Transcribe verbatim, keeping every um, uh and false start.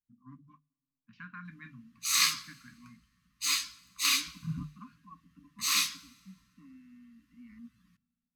في اوروبا عشان اتعلم منهم. كنت بتفرق برضه. انا كنت بصراحه كنت بفكر في تخصيص آه، يعني